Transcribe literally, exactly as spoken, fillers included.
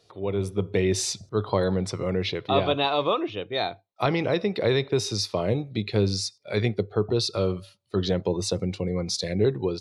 What is the base requirements of ownership? Of, yeah. an, of ownership, yeah. I mean, I think I think this is fine because I think the purpose of, for example, the seven twenty-one standard was